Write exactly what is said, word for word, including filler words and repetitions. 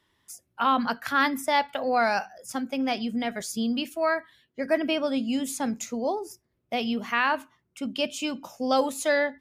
um, a concept or a, something that you've never seen before, you're going to be able to use some tools that you have to get you closer